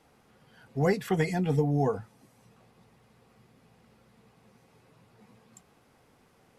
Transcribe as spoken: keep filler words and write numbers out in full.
Wait for the end of the war.